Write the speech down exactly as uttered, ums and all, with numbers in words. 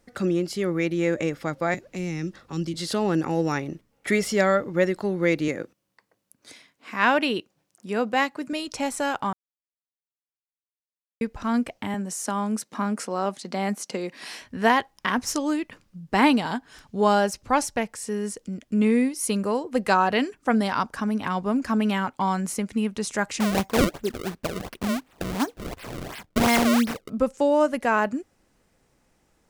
Community Radio eight fifty-five A M on digital and online. three C R Radical Radio. Howdy, you're back with me, Tessa, on Punk and the songs punks love to dance to. That absolute banger was Prospects' new single, The Garden, from their upcoming album coming out on Symphony of Destruction Records. And before The Garden,